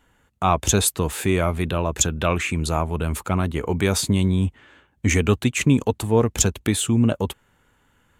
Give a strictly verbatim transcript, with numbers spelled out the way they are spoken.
A přesto F I A vydala před dalším závodem v Kanadě objasnění, že dotyčný otvor předpisům neodpovídá.